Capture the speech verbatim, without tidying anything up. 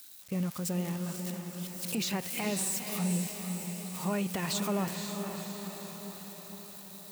Fianak az ajánlat. És hát ez, ami hajtás alatt